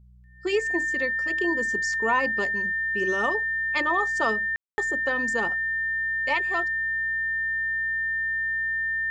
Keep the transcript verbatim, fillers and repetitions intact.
Please consider clicking the subscribe button below and also give us a thumbs up. That helps